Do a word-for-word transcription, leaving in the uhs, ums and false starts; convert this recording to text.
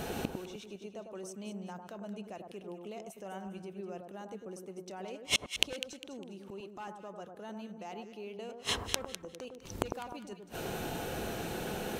कोशिश की तो पुलिस ने नाकाबंदी करके रोक लिया। इस दौरान बीजेपी वर्करां ते पुलिस के विचाले खिच धू भी हुई। भाजपा वर्करां ने बैरीकेड पुट दिते ते काफ़ी